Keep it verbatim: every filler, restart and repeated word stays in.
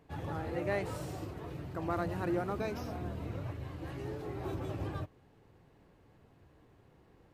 Nah ini guys, kembarannya Haryono guys.